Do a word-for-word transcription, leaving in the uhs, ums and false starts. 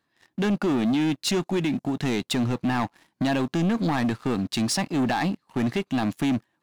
Đơn cử như chưa quy định cụ thể trường hợp nào nhà đầu tư nước ngoài được hưởng chính sách ưu đãi, khuyến khích làm phim